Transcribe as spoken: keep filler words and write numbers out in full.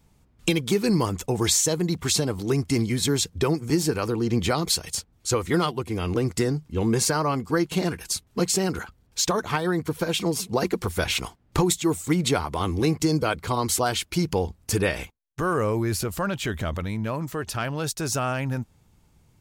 In a given month, over seventy percent of LinkedIn users don't visit other leading job sites. So if you're not looking on LinkedIn, you'll miss out on great candidates like Sandra. Start hiring professionals like a professional. Post your free job on linkedin dot com slash people today. Burrow is a furniture company known for timeless design and